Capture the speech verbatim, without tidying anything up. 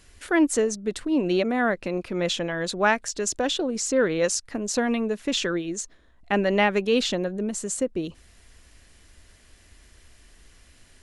Differences between the American commissioners waxed especially serious concerning the fisheries and the navigation of the Mississippi.